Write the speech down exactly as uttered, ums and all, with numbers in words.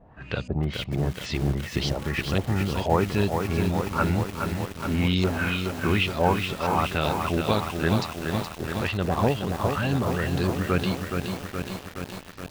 Da bin ich mir ziemlich sicher. Wir sprechen heute Themen an, die durchaus harter Tobak sind. Wir sprechen aber auch und vor allem am Ende über die, über die, über die, über die